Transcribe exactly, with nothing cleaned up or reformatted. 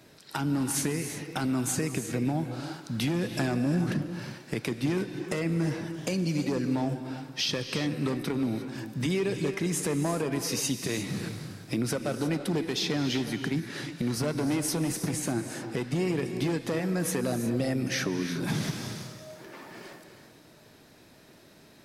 Annoncer, annoncer que vraiment Dieu est amour et que Dieu aime individuellement chacun d'entre nous. Dire le Christ est mort et ressuscité. Il nous a pardonné tous les péchés en Jésus-Christ. Il nous a donné son Esprit Saint. Et dire Dieu t'aime, c'est la même chose.